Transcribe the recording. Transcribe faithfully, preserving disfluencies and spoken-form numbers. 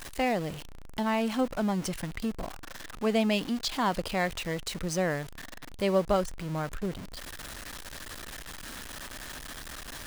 fairly, and I hope among different people, where they may each have a character to preserve, they will both be more prudent.